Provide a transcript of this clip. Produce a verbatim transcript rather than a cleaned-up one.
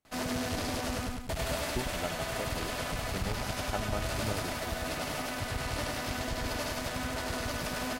So lang kann man immer